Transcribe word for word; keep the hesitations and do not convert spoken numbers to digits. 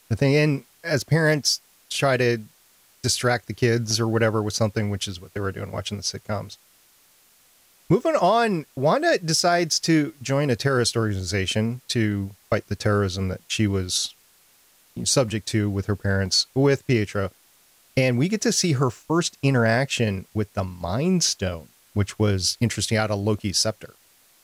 the thing. And as parents try to distract the kids or whatever with something, which is what they were doing, watching the sitcoms. Moving on, Wanda decides to join a terrorist organization to fight the terrorism that she was subject to with her parents, with Pietro. And we get to see her first interaction with the Mind Stone, which was interesting, out of Loki's scepter.